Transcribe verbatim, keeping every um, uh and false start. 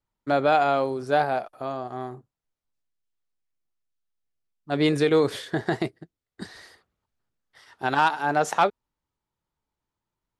ما بقى وزهق، اه اه. ما بينزلوش. انا انا اصحابي